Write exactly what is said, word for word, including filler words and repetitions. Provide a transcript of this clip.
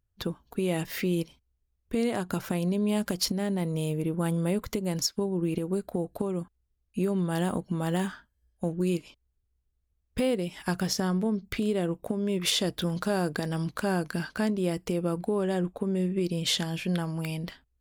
ku yafiire. Pere akafa aine emyaka kinaana n'ebiri bwanyuma y'okuteganisibwa oburwire bw'ekookoro y'omumara okumara obwire. Pere akashamba omupiira rukumi bishatu nkaaga na mukaaga kandi yateeba goora rukumi bibiri nshanju na mwenda.